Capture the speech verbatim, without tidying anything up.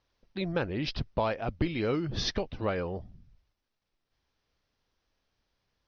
Managed by Abellio ScotRail.